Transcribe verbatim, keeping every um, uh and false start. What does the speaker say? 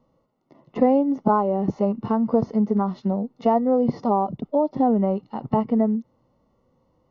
Trains via Saint Pancras International generally start or terminate at Beckenham.